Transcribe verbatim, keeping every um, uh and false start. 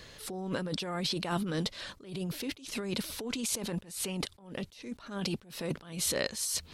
form a majority government, leading fifty-three to forty-seven percent on a two-party preferred basis.